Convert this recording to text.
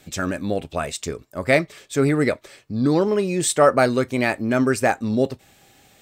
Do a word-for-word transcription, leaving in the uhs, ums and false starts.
term it multiplies to. Okay, so here we go. Normally you start by looking at numbers that multiply